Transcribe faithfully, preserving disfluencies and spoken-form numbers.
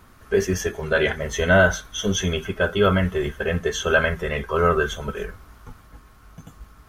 Las especies secundarias mencionadas son significativamente diferentes solamente en el color del sombrero.